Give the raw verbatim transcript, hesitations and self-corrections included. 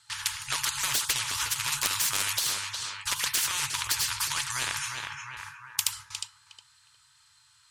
Not that most people have mobile phones. Public phone boxes are quite rare.